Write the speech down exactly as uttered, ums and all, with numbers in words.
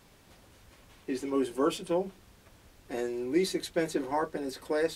is the most versatile and least expensive harp in its class